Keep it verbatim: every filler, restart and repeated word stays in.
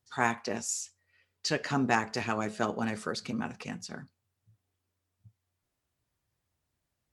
practice to come back to how I felt when I first came out of cancer.